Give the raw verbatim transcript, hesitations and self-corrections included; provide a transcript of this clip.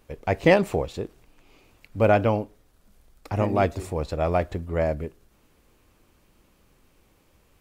I can force it, but I don't, I don't like to force it. I like to grab it